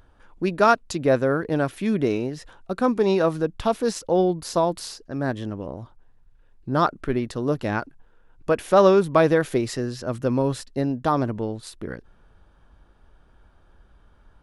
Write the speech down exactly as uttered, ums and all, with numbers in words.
We got together in a few days a company of the toughest old salts imaginable. Not pretty to look at, but fellows by their faces of the most indomitable spirit.